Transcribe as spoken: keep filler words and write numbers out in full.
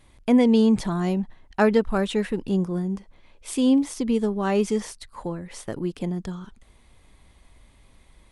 In the meantime, our departure from England seems to be the wisest course that we can adopt.